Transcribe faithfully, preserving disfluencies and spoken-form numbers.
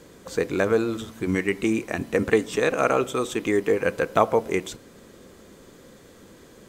Set levels, humidity and temperature are also situated at the top of its